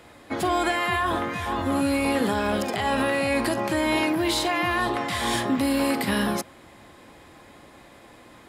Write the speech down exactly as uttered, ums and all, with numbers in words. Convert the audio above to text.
We loved every good thing we shared because